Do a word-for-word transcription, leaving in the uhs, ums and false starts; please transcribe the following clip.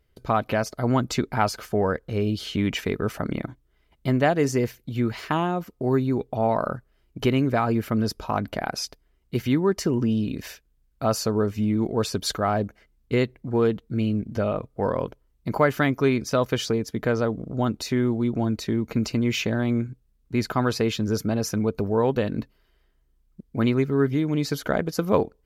podcast, I want to ask for a huge favor from you. And that is, if you have or you are getting value from this podcast, if you were to leave us a review or subscribe, it would mean the world. And quite frankly, selfishly, it's because I want to, we want to continue sharing these conversations, this medicine with the world. And when you leave a review, when you subscribe, it's a vote.